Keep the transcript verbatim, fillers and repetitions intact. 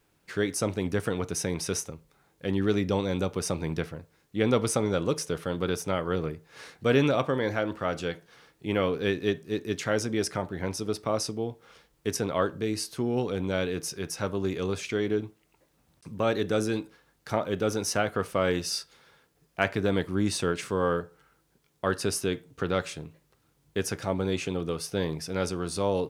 create something different with the same system. And you really don't end up with something different. You end up with something that looks different, but it's not really. But in the Upper Manhattan Project, you know, it it, it tries to be as comprehensive as possible. It's an art-based tool in that it's it's heavily illustrated, but it doesn't it doesn't sacrifice academic research for artistic production. It's a combination of those things, and as a result,